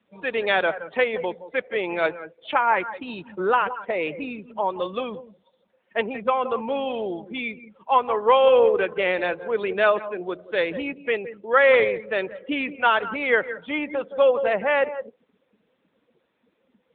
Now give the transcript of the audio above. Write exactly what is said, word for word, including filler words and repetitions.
sitting at a table sipping a chai tea latte. He's on the loose, and he's on the move. He's on the road again, as Willie Nelson would say. He's been raised, and he's not here. Jesus goes ahead.